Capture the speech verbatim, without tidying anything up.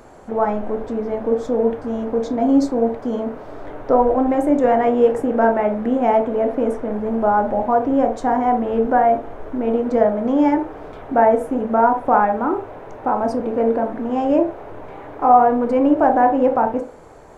हुआई, कुछ चीज़ें कुछ सूट की कुछ नहीं सूट की। तो उनमें से जो है ना ये एक सीबा मैट भी है क्लियर फेस क्लिनजिंग बार, बहुत ही अच्छा है। Made by made in Germany है, बाय सीबा फार्मा फार्मास्यूटिकल कंपनी है ये। और मुझे नहीं पता कि ये पाकिस्तान